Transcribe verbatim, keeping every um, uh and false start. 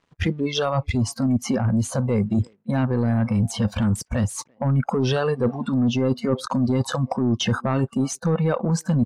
približava prijestolnici Adis Abebi, javila je agencija France Press. Oni koji žele da budu među etiopskom djecom koju će hvaliti istorija, ustani